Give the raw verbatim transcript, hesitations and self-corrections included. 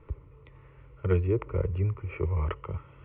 розетка один кофеварка